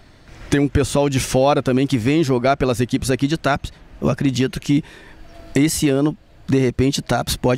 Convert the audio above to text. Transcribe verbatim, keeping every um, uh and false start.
tem um pessoal de fora também que vem jogar pelas equipes aqui de TAPS. Eu acredito que esse ano, de repente, TAPS pode